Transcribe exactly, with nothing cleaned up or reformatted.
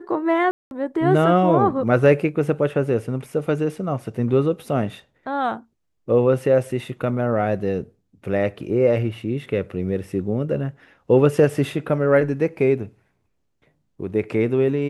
comendo. Meu Deus, Não, socorro. mas aí o que que você pode fazer? Você não precisa fazer isso não. Você tem duas opções. Ah, Ou você assiste Kamen Rider Black E R X, que é a primeira e segunda, né? Ou você assiste Kamen Rider Decade. O Decade, ele